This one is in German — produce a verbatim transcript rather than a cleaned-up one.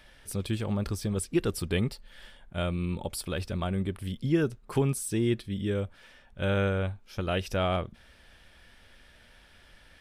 Jetzt natürlich auch mal interessieren, was ihr dazu denkt. Ähm, ob es vielleicht eine Meinung gibt, wie ihr Kunst seht, wie ihr äh, vielleicht da